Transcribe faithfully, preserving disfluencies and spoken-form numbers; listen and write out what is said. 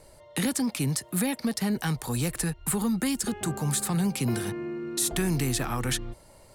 Red een Kind werkt met hen aan projecten voor een betere toekomst van hun kinderen. Steun deze ouders